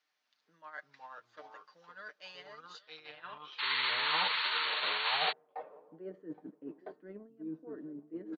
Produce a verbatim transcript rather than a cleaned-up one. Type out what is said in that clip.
Mark, Mark from the corner edge. This is extremely important. This